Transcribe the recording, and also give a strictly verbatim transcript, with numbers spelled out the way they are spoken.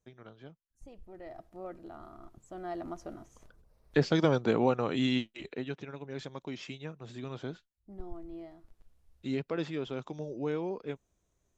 ignorancia. Sí, por, eh, por la zona del Amazonas. Exactamente, bueno, y ellos tienen una comida que se llama coxinha, no sé si conoces, No, ni idea. y es parecido, eso es como un huevo